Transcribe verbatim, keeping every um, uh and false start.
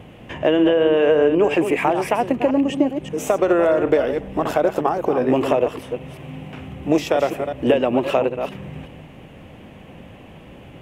نوحل في حاجه ساعات نكلم مش ناقش. صابر رباعي منخرط معك ولا لا؟ منخرط مش شرف. لا لا منخرط.